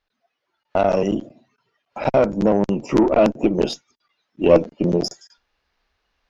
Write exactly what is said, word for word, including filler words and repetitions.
I have known true alchemists, the alchemists.